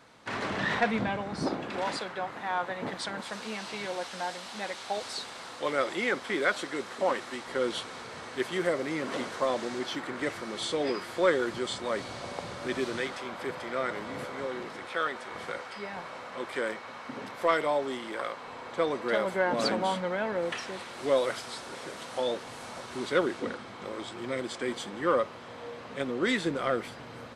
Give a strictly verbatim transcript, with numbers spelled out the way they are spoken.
Heavy metals, you also don't have any concerns from E M P or electromagnetic pulse? Well now, E M P, that's a good point, because if you have an E M P problem, which you can get from a solar flare, just like they did in eighteen fifty-nine, are you familiar with the Carrington effect? Yeah. Okay. Fried all the uh, telegraph telegraphs lines along the railroads. Yeah. Well, it's, it's all, it was everywhere. It was in the United States and Europe. And the reason our